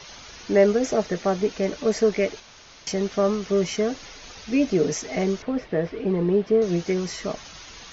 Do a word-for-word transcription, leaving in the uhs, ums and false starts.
Members of the public can also get information from brochures, videos and posters in a major retail shop.